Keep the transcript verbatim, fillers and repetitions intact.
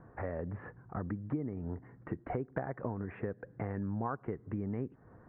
heads are beginning to take back ownership and market the innate